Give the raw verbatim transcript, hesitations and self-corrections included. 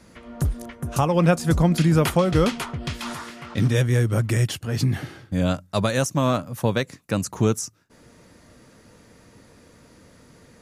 Hallo und herzlich willkommen zu dieser Folge, in der wir über Geld sprechen. Ja, aber erstmal vorweg, ganz kurz.